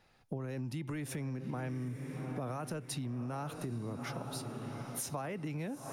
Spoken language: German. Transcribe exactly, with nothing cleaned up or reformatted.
oder im Debriefing mit meinem Beraterteam nach den Workshops. Zwei Dinge,